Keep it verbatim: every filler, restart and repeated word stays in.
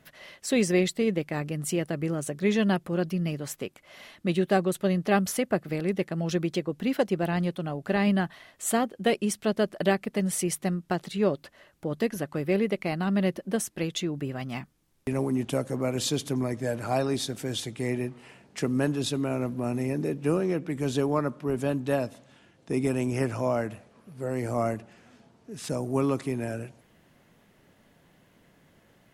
со извештаи дека агенцијата била загрижена поради недостиг. Меѓутоа, господин Трамп сепак вели дека можеби ќе го прифати барањето на Украина САД да испратат ракетен систем Патриот, потек за кој вели дека е наменет да спречи убивање. You know, when you talk about a system like that, highly sophisticated, tremendous amount of money, and they're doing it because they want to prevent death. They're getting hit hard, very hard. So we're looking at it.